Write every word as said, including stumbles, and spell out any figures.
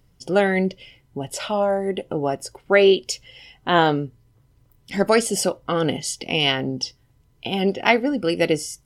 learned, what's hard, what's great. Um, her voice is so honest, and and I really believe that is